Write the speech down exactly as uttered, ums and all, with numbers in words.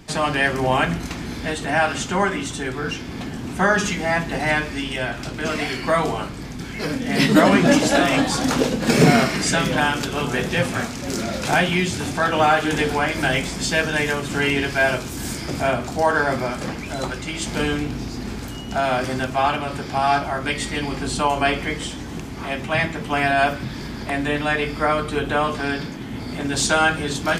On to everyone as to how to store these tubers. First, you have to have the uh, ability to grow one. And growing these things uh, is sometimes a little bit different. I use the fertilizer that Wayne makes, the seven eight oh three, at about a, a quarter of a, of a teaspoon uh, in the bottom of the pot, or mixed in with the soil matrix, and plant the plant up, and then let it grow to adulthood in the sun as much